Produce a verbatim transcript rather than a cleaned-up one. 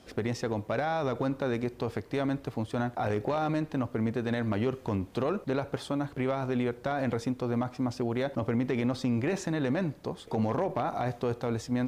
experiencia comparada da cuenta de que esto efectivamente funciona adecuadamente, nos permite tener mayor control de las personas privadas de libertad en recintos de máxima seguridad, nos permite que no se ingresen elementos como ropa a estos establecimientos.